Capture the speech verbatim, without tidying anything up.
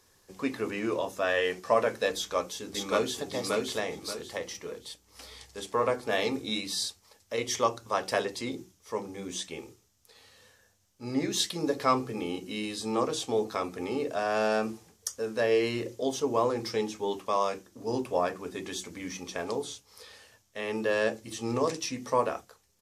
A quick review of a product that's got the most, the most claims attached to it. This product name is ageLOC Vitality from Nu Skin. Nu Skin, the company, is not a small company. Um, they also well entrenched worldwide, worldwide with their distribution channels, and uh, it's not a cheap product.